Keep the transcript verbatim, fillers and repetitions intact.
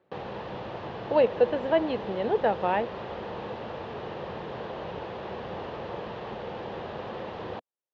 Ой, кто-то звонит мне, ну давай.